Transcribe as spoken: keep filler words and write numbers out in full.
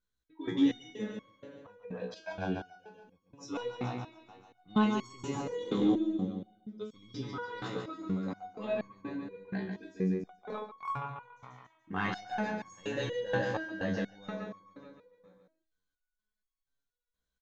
corria cara, mas eu tô feliz demais agora, mas cara, saí da faculdade agora.